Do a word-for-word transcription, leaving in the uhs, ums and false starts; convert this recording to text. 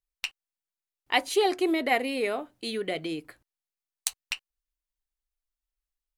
Achiel kimedo ariyo iyudo adek.